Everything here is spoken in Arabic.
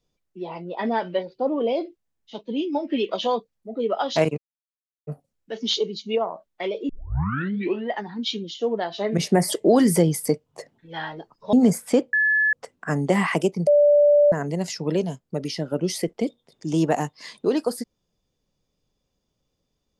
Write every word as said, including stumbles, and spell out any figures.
يعني انا بختار ولاد شاطرين، ممكن يبقى شاطر، ممكن يبقى اشطر، ايوه بس مش مش بيقعد الاقيه بيقول لا انا همشي من الشغل عشان مش مسؤول زي الست. لا لا خالص. ان الست عندها حاجات انت عندنا في شغلنا ما بيشغلوش ستات ليه بقى؟ يقولك اصل